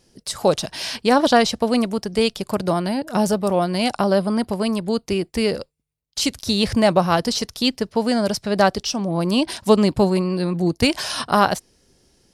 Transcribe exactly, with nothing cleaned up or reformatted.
хоче. Я вважаю, що повинні бути деякі кордони, заборони, але вони повинні бути ти чіткі, їх небагато, чіткі, ти повинен розповідати, чому вони, вони повинні бути.